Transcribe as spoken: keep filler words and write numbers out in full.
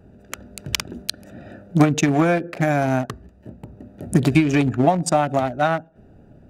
I'm going to work uh, the diffuser into one side like that,